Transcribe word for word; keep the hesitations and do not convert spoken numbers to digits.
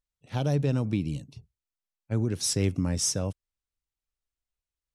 Had I been obedient, I would have saved myself